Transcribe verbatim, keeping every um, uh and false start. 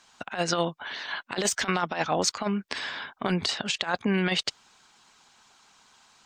Also alles kann dabei rauskommen und starten möchte